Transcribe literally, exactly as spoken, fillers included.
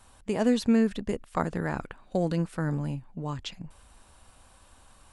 The others moved a bit farther out, holding firmly, watching.